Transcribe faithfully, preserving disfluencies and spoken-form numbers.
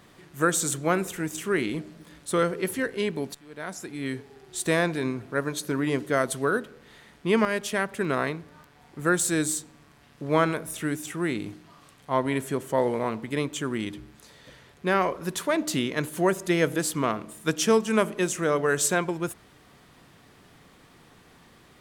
verses one through three. So if you're able to, I'd ask that you stand in reverence to the reading of God's Word. Nehemiah chapter nine, verses one through three. I'll read if you'll follow along, beginning to read. Now, the twenty and fourth day of this month, the children of Israel were assembled with